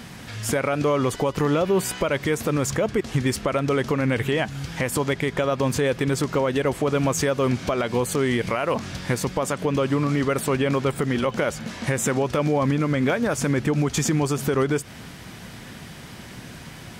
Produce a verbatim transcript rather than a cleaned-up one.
cerrando a los cuatro lados para que ésta no escape y disparándole con energía. Eso de que cada doncella tiene su caballero fue demasiado empalagoso y raro. Eso pasa cuando hay un universo lleno de femilocas. Ese Botamu a mí no me engaña, se metió muchísimos esteroides